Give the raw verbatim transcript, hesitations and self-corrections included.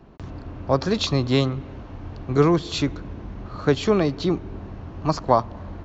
отличный день грузчик хочу найти москва